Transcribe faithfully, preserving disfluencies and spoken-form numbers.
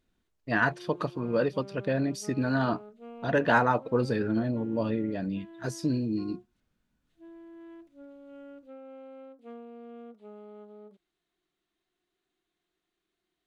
يعني قعدت افكر في بقالي فتره كده، نفسي ان انا ارجع العب كوره زي زمان والله. يعني حاسس ان